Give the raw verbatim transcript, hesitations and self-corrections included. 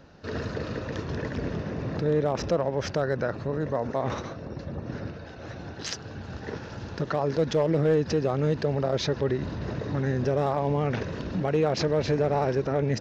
তো এই রাস্তার অবস্থা আগে দেখো, এই বাবা। তো কাল তো জল হয়েছে জানোই তোমরা, আশা করি মানে যারা আমার বাড়ির আশেপাশে যারা আছে তারা